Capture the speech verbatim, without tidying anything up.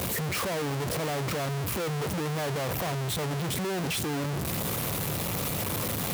control the Telegram from your mobile phone. So we just launched the